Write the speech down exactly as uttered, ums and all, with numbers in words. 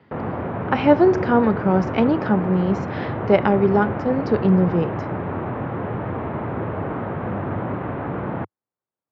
I haven't come across any companies that are reluctant to innovate.